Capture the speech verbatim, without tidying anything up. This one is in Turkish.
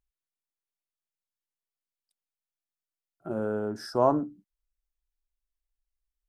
Eee, şu an